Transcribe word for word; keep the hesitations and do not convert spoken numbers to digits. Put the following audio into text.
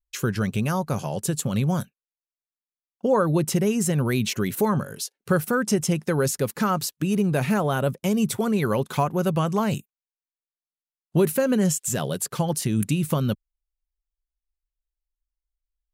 for drinking alcohol to twenty-one? Or would today's enraged reformers prefer to take the risk of cops beating the hell out of any twenty-year-old caught with a Bud Light? Would feminist zealots call to defund the